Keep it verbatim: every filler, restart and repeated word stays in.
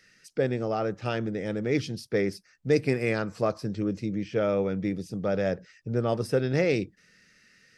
spending a lot of time in the animation space, making Aeon Flux into a T V show and Beavis and Butthead. And then all of a sudden, hey,